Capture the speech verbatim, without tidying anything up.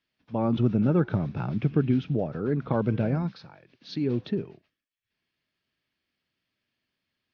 bonds with another compound to produce water and carbon dioxide, C O two.